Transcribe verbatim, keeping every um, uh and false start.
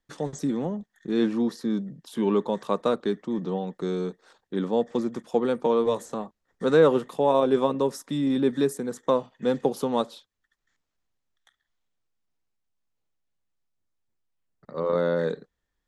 offensivement et ils jouent sur, sur le contre-attaque et tout. Donc, euh, ils vont poser des problèmes pour le Barça. Mais d'ailleurs, je crois Lewandowski, il est blessé, n'est-ce pas? Même pour ce match. Ouais,